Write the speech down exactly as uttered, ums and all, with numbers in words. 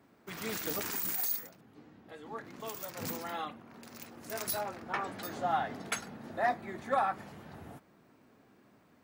Reduced to hook the Acura. Has a working load limit of around seven thousand pounds per side. Back to your truck.